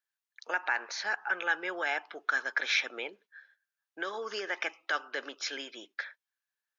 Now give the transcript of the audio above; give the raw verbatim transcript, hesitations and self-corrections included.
La pansa, en la meua època de creixement, no gaudia d'aquest toc de mig líric.